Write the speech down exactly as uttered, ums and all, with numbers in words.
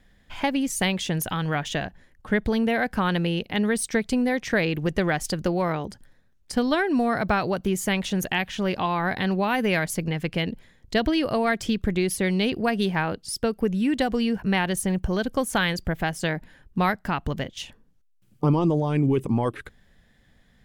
heavy sanctions on Russia, crippling their economy and restricting their trade with the rest of the world. To learn more about what these sanctions actually are and why they are significant, W O R T producer Nate Wegehout spoke with U W-Madison political science professor Mark Koplovich. I'm on the line with Mark.